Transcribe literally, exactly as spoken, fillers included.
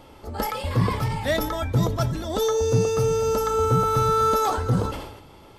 Motu Patlu